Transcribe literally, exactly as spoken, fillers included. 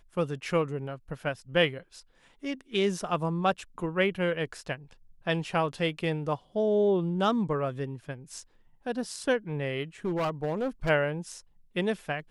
for the children of professed beggars. It is of a much greater extent, and shall take in the whole number of infants at a certain age who are born of parents, in effect,